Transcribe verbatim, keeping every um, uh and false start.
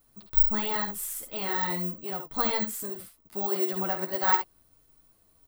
plants and, you know, plants and foliage and whatever that I